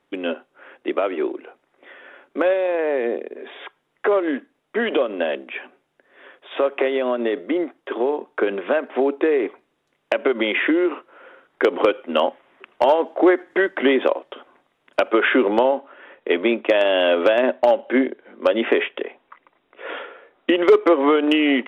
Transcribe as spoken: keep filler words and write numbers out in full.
des babioles. Mais skol pudonnage, ça qu'il en est bien trop qu'un vin poté, un peu bien sûr que bretonant, en quoi plus que les autres. Un peu sûrement, et bien qu'un vin en pu manifester. Il veut parvenir